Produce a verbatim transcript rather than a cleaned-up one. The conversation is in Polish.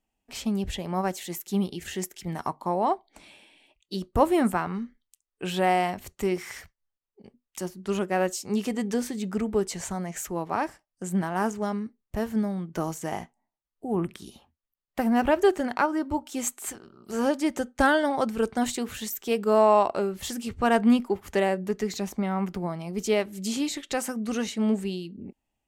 się nie przejmować wszystkimi i wszystkim naokoło. I powiem Wam, że w tych, co tu dużo gadać, niekiedy dosyć grubo ciosanych słowach znalazłam pewną dozę ulgi. Tak naprawdę ten audiobook jest w zasadzie totalną odwrotnością wszystkiego, wszystkich poradników, które dotychczas miałam w dłoniach. Wiecie, w dzisiejszych czasach dużo się mówi